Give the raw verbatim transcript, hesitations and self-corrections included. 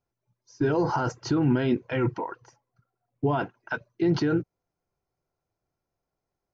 Seoul has two main airports, one at Incheon